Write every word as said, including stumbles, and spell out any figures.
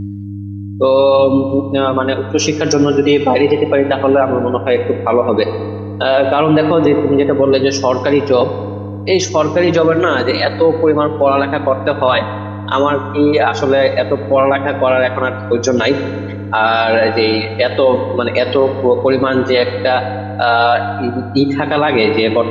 তো মানে উচ্চশিক্ষার জন্য যদি বাইরে যেতে পারি তাহলে আমার মনে হয় একটু ভালো হবে। কারণ দেখো যে তুমি যেটা বললে যে সরকারি জব, এই সরকারি জবের না যে এত পরিমাণ পড়ালেখা করতে হয়, আমার কি আসলে এত পড়ালেখা করার এখন আর ধৈর্য নাই। আর যে এত মানে এত পরিমাণ যে একটা ই থাকা লাগে যে